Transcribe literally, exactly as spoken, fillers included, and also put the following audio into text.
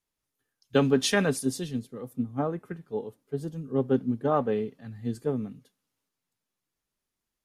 Dumbutshena's decisions were often highly critical of President Robert Mugabe and his government.